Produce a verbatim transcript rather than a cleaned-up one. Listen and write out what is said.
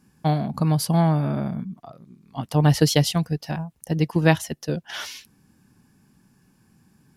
en commençant euh, en ton association que tu as découvert cette